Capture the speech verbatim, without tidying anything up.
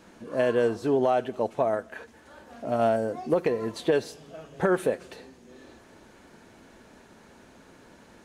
at a zoological park. Uh, look at it, it's just perfect.